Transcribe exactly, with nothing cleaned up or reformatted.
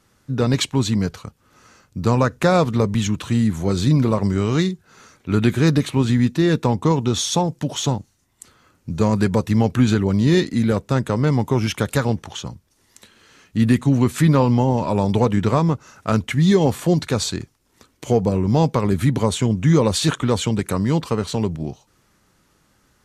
d'un explosimètre. Dans la cave de la bijouterie voisine de l'armurerie, le degré d'explosivité est encore de cent pour cent. Dans des bâtiments plus éloignés, il atteint quand même encore jusqu'à quarante pour cent. Il découvre finalement, à l'endroit du drame, un tuyau en fonte cassé, probablement par les vibrations dues à la circulation des camions traversant le bourg.